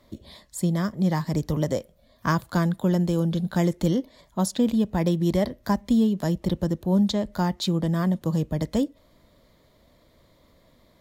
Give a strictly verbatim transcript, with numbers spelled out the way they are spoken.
சீனா நிராகரித்துள்ளது. ஆப்கான் குழந்தை ஒன்றின் கழுத்தில் ஆஸ்திரேலிய படை வீரர் கத்தியை வைத்திருப்பது போன்ற காட்சியுடனான புகைப்படத்தை